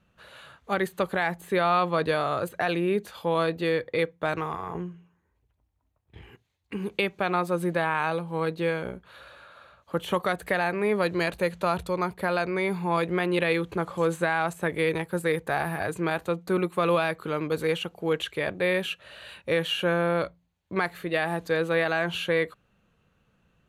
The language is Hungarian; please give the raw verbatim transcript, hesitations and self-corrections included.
arisztokrácia, vagy az elit, hogy éppen a éppen az az ideál, hogy, hogy sokat kell enni, vagy mértéktartónak kell lenni, hogy mennyire jutnak hozzá a szegények az ételhez, mert a tőlük való elkülönbözés a kulcskérdés, és megfigyelhető ez a jelenség.